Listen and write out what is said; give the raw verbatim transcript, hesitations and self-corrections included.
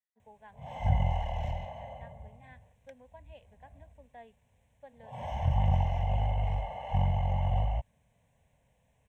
cố gắng khả năng với Nga với mối quan hệ với các nước phương Tây, phần lớn